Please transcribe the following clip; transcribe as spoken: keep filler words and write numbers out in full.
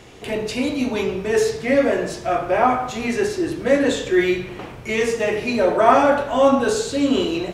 Continuing misgivings about Jesus' ministry is that he arrived on the scene